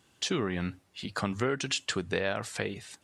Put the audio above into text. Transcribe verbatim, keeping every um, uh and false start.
Turian he converted to their faith.